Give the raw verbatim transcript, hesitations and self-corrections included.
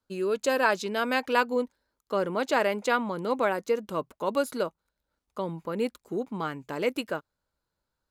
C E ओ च्या राजिनाम्याक लागून कर्मचाऱ्यांच्या मनोबळाचेर धपको बसलो. कंपनींत खूब मानताले तिका.